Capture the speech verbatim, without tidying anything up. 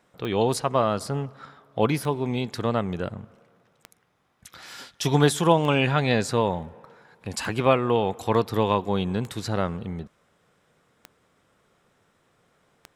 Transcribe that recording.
또 여호사밧은 어리석음이 드러납니다. 죽음의 수렁을 향해서 자기 발로 걸어 들어가고 있는 두 사람입니다.